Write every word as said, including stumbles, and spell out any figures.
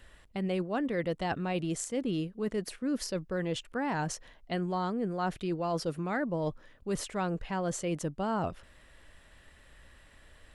And they wondered at that mighty city, with its roofs of burnished brass, and long and lofty walls of marble, with strong palisades above.